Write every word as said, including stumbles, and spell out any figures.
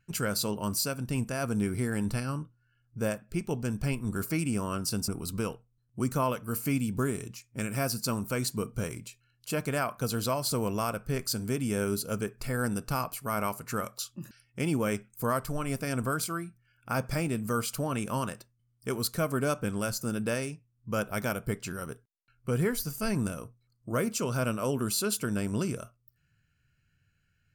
trestle on seventeenth Avenue here in town that people have been painting graffiti on since it was built. We call it Graffiti Bridge, and it has its own Facebook page. Check it out, because there's also a lot of pics and videos of it tearing the tops right off of trucks. Anyway, for our twentieth anniversary, I painted verse twenty on it. It was covered up in less than a day, but I got a picture of it. But here's the thing, though. Rachel had an older sister named Leah.